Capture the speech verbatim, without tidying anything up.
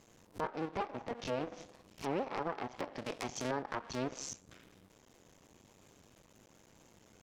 But if that is the case, can we ever expect to be excellent artists?